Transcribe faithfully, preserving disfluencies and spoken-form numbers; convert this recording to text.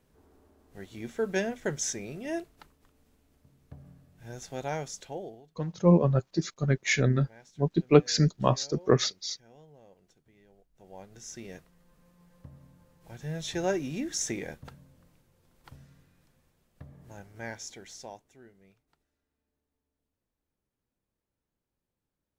Were you forbidden from seeing it? That's what I was told. Control on active connection. Multiplexing master process. Kill alone to be the one to see it. Why didn't she let you see it? My master saw through me.